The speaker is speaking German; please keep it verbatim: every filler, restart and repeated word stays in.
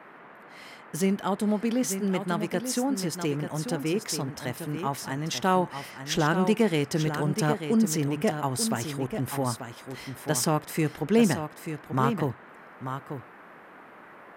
Sind Automobilisten Sind mit Navigationssystemen mit unterwegs und treffen unterwegs auf einen Stau, schlagen die Geräte mitunter unsinnige mitunter Ausweichrouten vor. vor. Das sorgt für Probleme. Das sorgt für Probleme. Marco. Marco.